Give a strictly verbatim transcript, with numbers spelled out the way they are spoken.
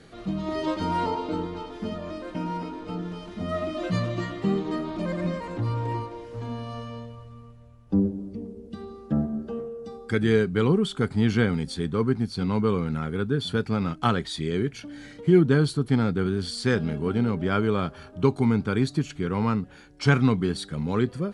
Kad je beloruska književnica i dobitnica Nobelove nagrade Svetlana Aleksijević hiljadu devetsto devedeset sedme. godine objavila dokumentaristički roman Černobiljska molitva,